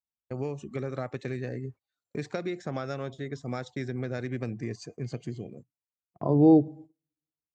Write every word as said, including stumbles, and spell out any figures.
वो गलत राह पे चली जाएगी। तो इसका भी एक समाधान होना चाहिए कि समाज की ज़िम्मेदारी भी बनती है इससे इन सब चीज़ों में। अ, वो